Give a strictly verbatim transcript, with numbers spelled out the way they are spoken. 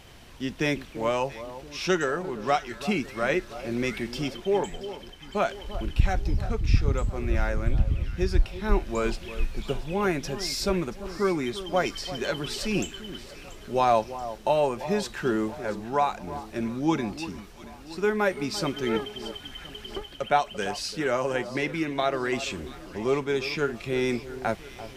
You'd think, well, sugar would rot your teeth, right? And make your teeth horrible. But when Captain Cook showed up on the island, his account was that the Hawaiians had some of the pearliest whites he'd ever seen, while all of his crew had rotten and wooden teeth. So there might be something about this, you know, like maybe in moderation. A little bit of sugar cane after